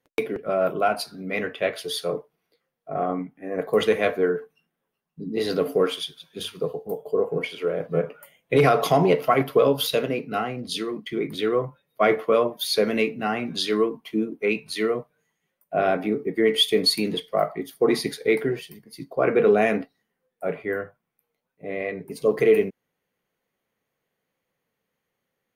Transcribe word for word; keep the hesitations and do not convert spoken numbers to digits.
uh, lots in Manor, Texas. So, um, and then of course they have their, this is the horses, this is where the quarter horses are at. But anyhow, call me at five one two, seven eight nine, zero two eight zero, five one two, seven eight nine, zero two eight zero. Uh, if, you, if you're interested in seeing this property, it's forty-six acres. You can see quite a bit of land out here, and it's located in